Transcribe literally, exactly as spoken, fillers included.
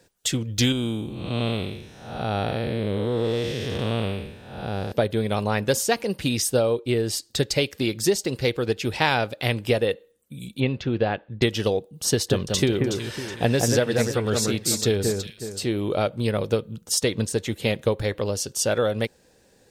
to do uh, by doing it online. The second piece, though, is to take the existing paper that you have and get it into that digital system too, and this and is everything from receipts to to, to uh, you know, the statements that you can't go paperless, et cetera. And make